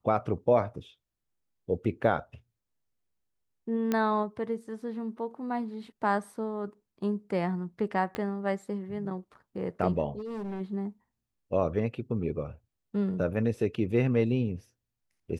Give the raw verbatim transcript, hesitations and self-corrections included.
Quatro portas? Ou picape? Não, eu preciso de um pouco mais de espaço interno. Picape não vai servir, não, porque Tá tem bom. filhos, né? Ó, vem aqui comigo, ó. Tá Hum, vendo esse aqui vermelhinho?